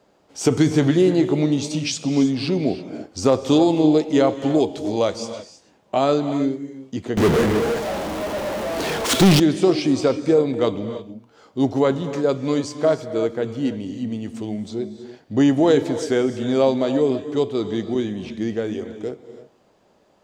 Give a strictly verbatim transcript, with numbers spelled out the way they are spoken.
Сопротивление коммунистическому режиму затронуло и оплот власти, армию и ка гэ бэ. В тысяча девятьсот шестьдесят первом году руководитель одной из кафедр Академии имени Фрунзе, боевой офицер, генерал-майор Петр Григорьевич Григоренко,